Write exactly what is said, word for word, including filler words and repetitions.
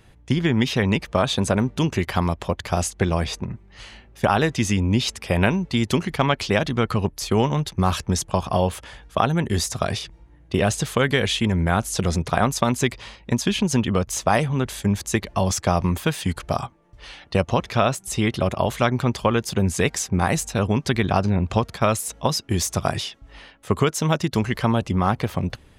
Die will Michael Nickbasch in seinem Dunkelkammer-Podcast beleuchten. Für alle, die sie nicht kennen, die Dunkelkammer klärt über Korruption und Machtmissbrauch auf, vor allem in Österreich. Die erste Folge erschien im März zweitausenddreiundzwanzig. Inzwischen sind über zweihundertfünfzig Ausgaben verfügbar. Der Podcast zählt laut Auflagenkontrolle zu den sechs meist heruntergeladenen Podcasts aus Österreich. Vor kurzem hat die Dunkelkammer die Marke von